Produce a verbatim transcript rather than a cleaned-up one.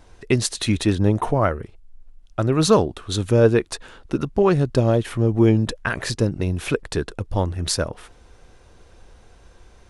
instituted an inquiry, and the result was a verdict that the boy had died from a wound accidentally inflicted upon himself.